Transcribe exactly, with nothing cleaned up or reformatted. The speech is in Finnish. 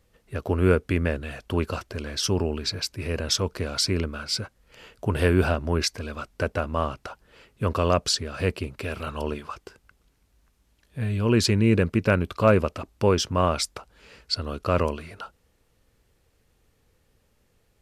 Ja kun yö pimenee, tuikahtelee surullisesti heidän sokea silmänsä, kun he yhä muistelevat tätä maata, jonka lapsia hekin kerran olivat. Ei olisi niiden pitänyt kaivata pois maasta, sanoi Karoliina.